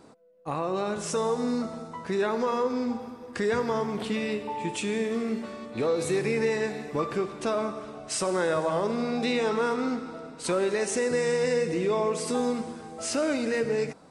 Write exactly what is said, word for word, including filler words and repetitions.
Ağlarsam kıyamam, kıyamam ki küçüğüm, gözlerine bakıp da sana yalan diyemem. Söylesene diyorsun, söylemek